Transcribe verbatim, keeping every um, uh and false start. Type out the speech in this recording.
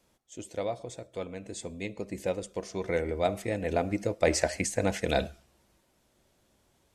Sus trabajos actualmente son bien cotizados por su relevancia en el ámbito paisajista nacional.